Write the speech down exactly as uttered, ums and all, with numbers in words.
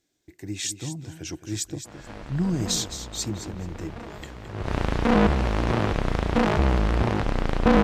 Cristo, de Jesucristo, no es simplemente